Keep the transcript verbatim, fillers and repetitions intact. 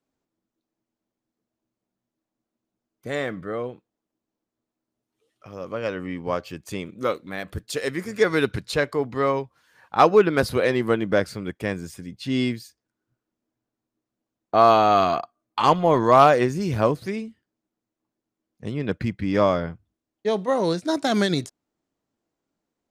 Damn, bro. Hold up, I gotta rewatch your team. Look, man, if you could get rid of Pacheco, bro, I wouldn't mess with any running backs from the Kansas City Chiefs. Uh, Amon-Ra, is he healthy? And you in the P P R. Yo, bro, it's not that many.